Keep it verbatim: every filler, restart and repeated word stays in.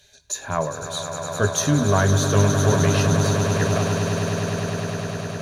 Towers are two limestone formations nearby.